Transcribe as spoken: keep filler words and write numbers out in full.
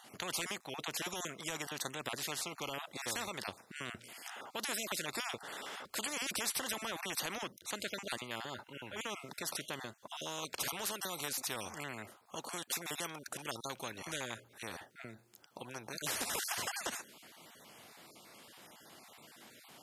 더 재밌고 더 즐거운 이야기들 전달해 봐주셨을 거라 예. 생각합니다. 음. 어떻게 생각하시나요? 그, 그 중에 이 게스트는 정말 우리 잘못 선택한 거 아니냐. 음. 이런 게스트 있다면. 어, 잘못 선택한 게스트요. 음. 어, 그 지금 얘기하면 근데 안 나올 거 아니에요? 네. 예. 음. 없는데?